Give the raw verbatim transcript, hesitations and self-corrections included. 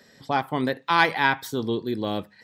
platform that I absolutely love.